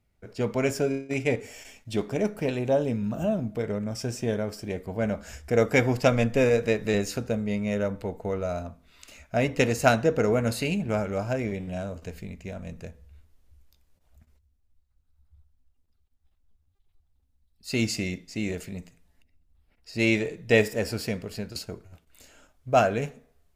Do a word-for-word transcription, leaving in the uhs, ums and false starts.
Yo por eso dije, yo creo que él era alemán, pero no sé si era austríaco. Bueno, creo que justamente de, de- de eso también era un poco la... Ah, interesante, pero bueno, sí, lo, lo has adivinado definitivamente. Sí, sí, sí, definitivamente. Sí, de, de eso cien por ciento seguro. Vale,